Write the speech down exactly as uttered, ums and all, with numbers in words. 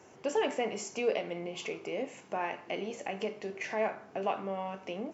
to some extent it's still administrative but at least I get to try out a lot more things